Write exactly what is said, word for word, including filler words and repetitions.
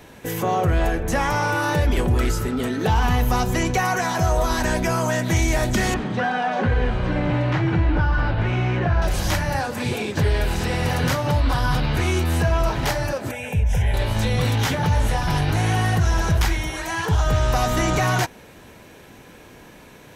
For a dime, you're wasting your life. I think I'd rather wanna go and be a drifter. Drifting in my beat up Chevy, drifting on my feet so heavy, drifting 'cause I never feel at home. I think I'd